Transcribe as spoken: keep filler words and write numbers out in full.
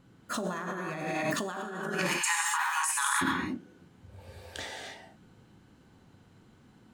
collaboratively, collaboratively identify these signs.